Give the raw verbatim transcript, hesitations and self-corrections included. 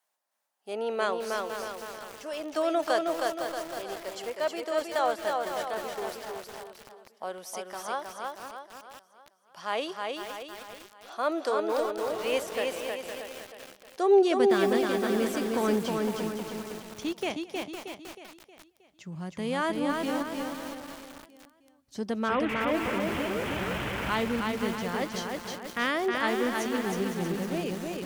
यानी माउस, जो इन दोनों का दोस्त, यानी कछुए का भी दोस्त था और सरपंच का भी दोस्त। और उससे कहा, भाई हम दोनों रेस करते हैं, तुम ये बताना कि इनमें से कौन जीतेगा, ठीक है? चूहा तैयार हो गया। So the mouse said, I will be the judge and I will see who will win the race.